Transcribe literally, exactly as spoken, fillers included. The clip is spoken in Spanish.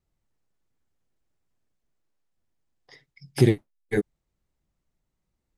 Creo